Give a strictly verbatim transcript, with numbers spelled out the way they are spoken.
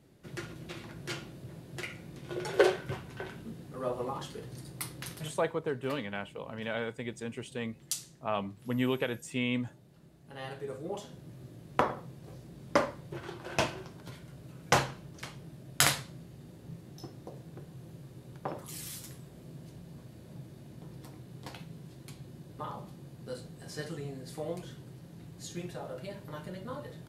a rather mosh pit. I just like what they're doing in Nashville. I mean, I think it's interesting um, when you look at a team. And add a bit of water. Now, the acetylene is formed, streams out up here, and I can ignite it.